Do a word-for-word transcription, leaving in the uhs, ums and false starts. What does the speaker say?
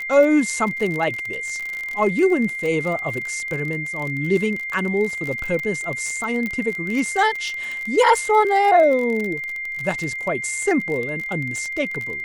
Oh, something like this. Are you in favor of experiments on living animals for the purpose of scientific research? Yes or no? That is quite simple and unmistakable.